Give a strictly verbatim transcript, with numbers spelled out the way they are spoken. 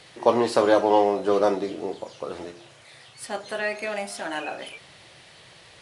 कर्मी हिसाब से आप योगदान सतर कि उन्नीस जणा लगे।